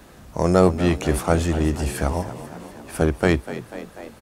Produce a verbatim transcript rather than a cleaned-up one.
On a oublié que les fragiles et les différents, il fallait pas être